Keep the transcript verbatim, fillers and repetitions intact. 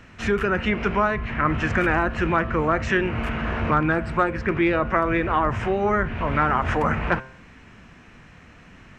Still gonna keep the bike. I'm just gonna add to my collection. My next bike is gonna be uh, probably an R four. Oh, not R four.